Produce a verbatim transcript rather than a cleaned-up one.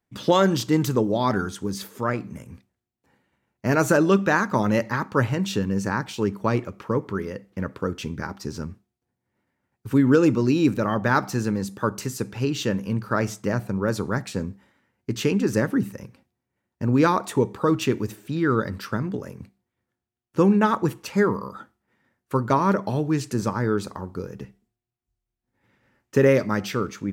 plunged into the waters was frightening. And as I look back on it, apprehension is actually quite appropriate in approaching baptism. If we really believe that our baptism is participation in Christ's death and resurrection, it changes everything, and we ought to approach it with fear and trembling, though not with terror, for God always desires our good. Today at my church, we